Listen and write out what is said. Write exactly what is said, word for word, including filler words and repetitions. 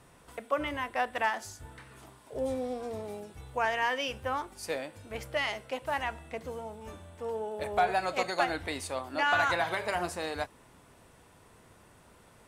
Le ponen acá atrás un cuadradito, sí. ¿Viste? Que es para que tu, tu espalda no toque espal... con el piso, ¿no? No. Para que las vértebras no se... Las...